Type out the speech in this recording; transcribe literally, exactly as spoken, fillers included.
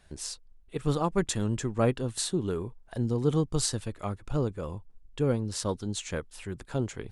It was opportune to write of Sulu and the little Pacific archipelago during the Sultan's trip through the country.